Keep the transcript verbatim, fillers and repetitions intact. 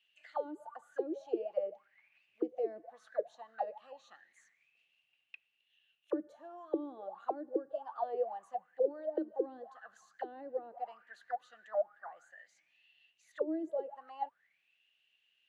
costs associated with their prescription medications. For too long, hardworking Iowans have borne the brunt of skyrocketing prescription drug prices. Stories like the man